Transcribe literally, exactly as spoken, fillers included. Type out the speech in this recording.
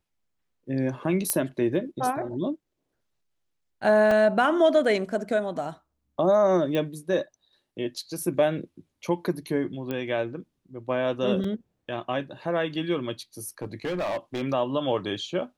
Ee, hangi semtteydi Var. İstanbul'un? Ee, ben modadayım. Kadıköy Moda. Aa, ya bizde e, açıkçası ben çok Kadıköy Moda'ya geldim ve bayağı Hı da hı. yani ay- her ay geliyorum açıkçası Kadıköy'de. A- Benim de ablam orada yaşıyor.